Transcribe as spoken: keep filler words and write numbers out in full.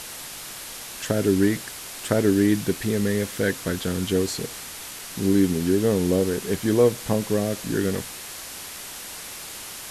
Try to read, try to read The P M A Effect by John Joseph. Believe me, you're going to love it. If you love punk rock, you're going to